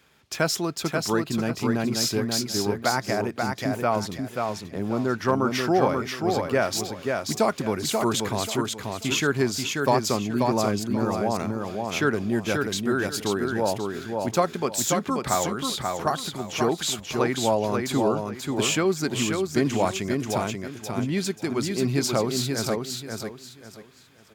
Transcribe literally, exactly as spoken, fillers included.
Tesla took Tesla a break in nineteen ninety-six. They were back at it in two thousand. And when their drummer Troy was a guest, we talked about his first concert. He shared his thoughts on legalized marijuana, shared a near-death experience story as well. We talked about superpowers, practical jokes played while on tour, the shows that he was binge-watching at the time, the music that was in his house as a